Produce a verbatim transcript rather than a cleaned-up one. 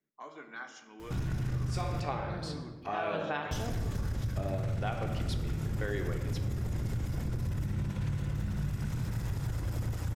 I was a nationalist. Sometimes. Uh, with Bachelor? Uh, that one keeps me very awake. It's